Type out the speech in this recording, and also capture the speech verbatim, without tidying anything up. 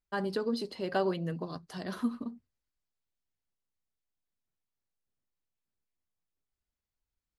많이 조금씩 돼가고 있는 것 같아요.